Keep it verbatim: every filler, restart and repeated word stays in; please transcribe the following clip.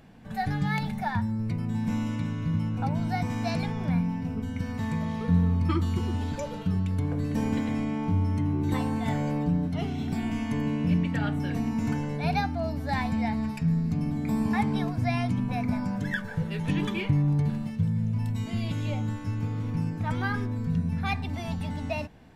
Canım harika. Havuza gidelim mi? Haydi. Bir daha söyle. Merhaba uzaylı. Hadi uzaya gidelim. Öbürü kim? Büyücü. Tamam. Hadi büyücü gidelim.